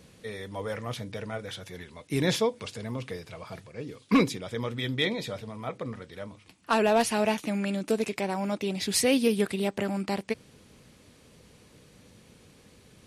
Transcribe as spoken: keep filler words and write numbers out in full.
eh, movernos en términos de asociacionismo. Y en eso, pues tenemos que trabajar por ello. Si lo hacemos bien, bien, y si lo hacemos mal, pues nos retiramos. Hablabas ahora hace un minuto de que cada uno tiene su sello, y yo quería preguntarte